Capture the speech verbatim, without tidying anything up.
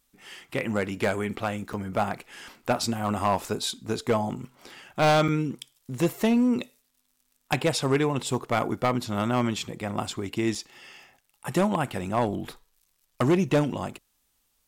getting ready, going, playing, coming back. That's an hour and a half that's that's gone. Um, the thing I guess I really want to talk about with badminton, I know I mentioned it again last week, is I don't like getting old. I really don't like.